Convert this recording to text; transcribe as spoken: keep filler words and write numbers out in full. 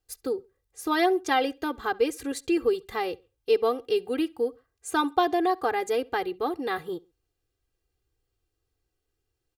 ସ୍ତୁ ସ୍ୱୟଂଚାଳିତ ଭାବେ ସୃଷ୍ଟି ହୋଇଥାଏ ଏବଂ ଏଗୁଡ଼ିକୁ ସମ୍ପାଦନା କରାଯାଇପାରିବ ନାହିଁ ।